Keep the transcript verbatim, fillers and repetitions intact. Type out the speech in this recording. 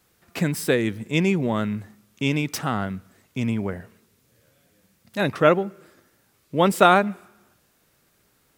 can save anyone, anytime, anywhere. Isn't that incredible? One side,